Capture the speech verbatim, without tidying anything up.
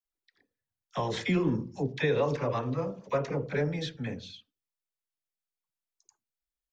El film obté d'altra banda quatre premis més.